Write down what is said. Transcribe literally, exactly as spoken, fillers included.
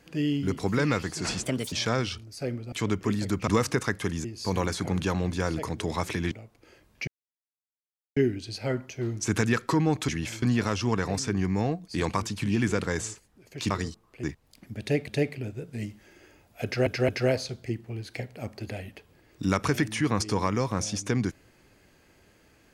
Le problème avec ce système d'affichage, les voitures de police de Paris doivent être actualisées. Pendant la Seconde Guerre mondiale, quand on raflait les c'est-à-dire comment te juifs tenir à jour les renseignements, et en particulier les adresses, qui varient. La préfecture instaure alors un système de